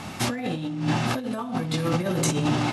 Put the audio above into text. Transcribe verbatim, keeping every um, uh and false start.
praying for longer durability.